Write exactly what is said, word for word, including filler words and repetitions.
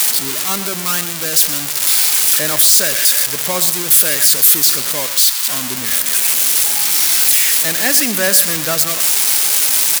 It will undermine investment and offset the positive effects of fiscal cuts on demand. And as investment does not